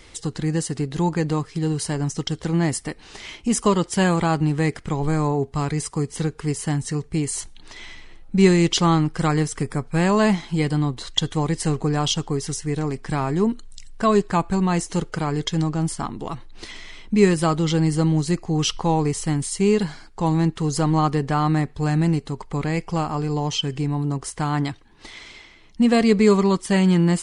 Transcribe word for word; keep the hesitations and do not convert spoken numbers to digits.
sedamsto trideset druge do hiljadu sedamsto četrnaeste i skoro ceo radni vek proveo u parijskoj crkvi Saint-Sulpice. Bio je i član kraljevske kapele, jedan od četvorice orguljaša koji su svirali kralju, kao i kapelmajstor kralječinog ansambla. Bio je zadužen i za muziku u školi Saint-Cyr, konventu za mlade dame plemenitog porekla, ali lošeg imovnog stanja. Niver je bio vrlo cenjen ne